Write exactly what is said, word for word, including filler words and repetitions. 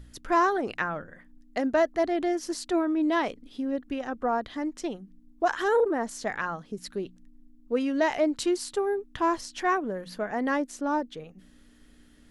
It's prowling hour, and but that it is a stormy night, he would be abroad hunting. What ho, Master Owl, he squeaked. Will you let in two storm-tossed travelers for a night's lodging?